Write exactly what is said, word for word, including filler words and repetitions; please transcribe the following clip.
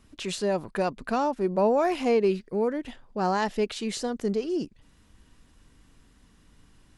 Get yourself a cup of coffee, boy, Hetty ordered, while I fix you something to eat.